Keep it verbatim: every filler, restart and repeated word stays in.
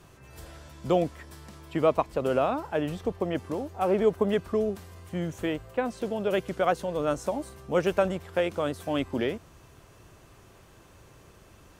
Donc, tu vas partir de là, aller jusqu'au premier plot. Arrivé au premier plot, tu fais quinze secondes de récupération dans un sens. Moi, je t'indiquerai quand ils seront écoulés.